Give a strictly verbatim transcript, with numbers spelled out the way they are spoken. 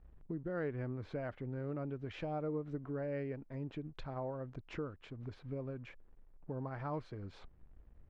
We buried him this afternoon under the shadow of the gray and ancient tower of the church of this village, where my house is.